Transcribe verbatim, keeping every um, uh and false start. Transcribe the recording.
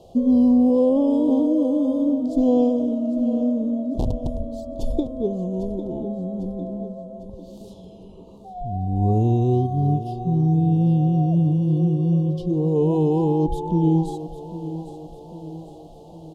Where the treetops glisten